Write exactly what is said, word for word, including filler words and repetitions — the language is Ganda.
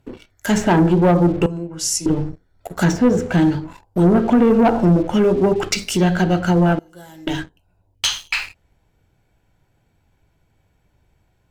kasangibwa Buddo mu Busiro ku kasozi kano wewakolerwa omukolo gw'okutikkira Kabaka wa Buganda.